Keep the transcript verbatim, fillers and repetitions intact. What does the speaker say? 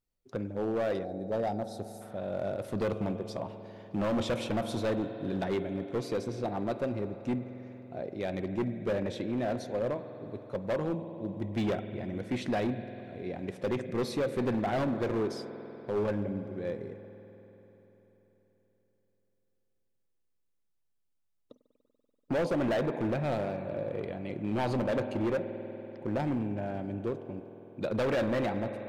ان هو يعني ضيع نفسه في في دورتموند بصراحه، ان هو ما شافش نفسه زي اللعيبه. ان بروسيا اساسا عامه هي بتجيب يعني بتجيب ناشئين عيال صغيره وبتكبرهم وبتبيع، يعني ما فيش لعيب يعني في تاريخ بروسيا فضل معاهم غير رويس، هو اللي م- معظم اللعيبه كلها، يعني معظم اللعيبه الكبيره كلها من من دورتموند، ده دوري الماني عامه.